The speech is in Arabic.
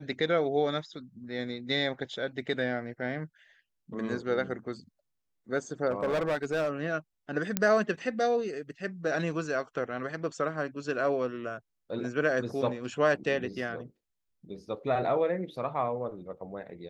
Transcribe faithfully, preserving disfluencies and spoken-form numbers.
قد كده، وهو نفسه يعني الدنيا ما كانتش قد كده يعني، فاهم؟ بالنسبة لآخر امم. جزء. بس ف... اه. فالأربع أجزاء الأولانية أنا بحب أوي. أنت بتحب أوي، بتحب أنهي جزء أكتر؟ أنا بحب بصراحة الجزء الأول، ال- بالنسبة لي أيقوني، بالظبط وشوية التالت يعني. بالظبط بالظبط. لا الاولاني بصراحه هو الرقم واحد